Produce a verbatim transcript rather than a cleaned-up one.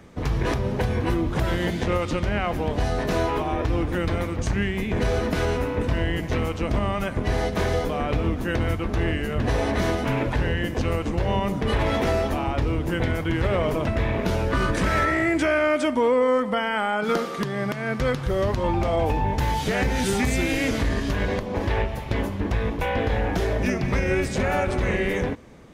You can't judge an apple by looking at a tree. You can't judge a honey by looking at a beer. You can't judge one by looking at the other. You can't judge a book by looking at the cover, Lord. Can't you see? You misjudge me.